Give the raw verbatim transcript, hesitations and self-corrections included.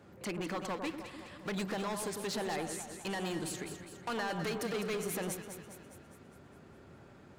technical topic, but you can also specialize in an industry on a day-to-day basis and